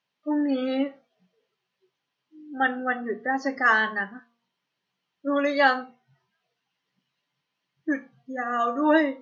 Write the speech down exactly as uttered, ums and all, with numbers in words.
พรุ่งนี้มันวันหยุดราชการนะคะรู้หรือยังหยุดยาวด้วย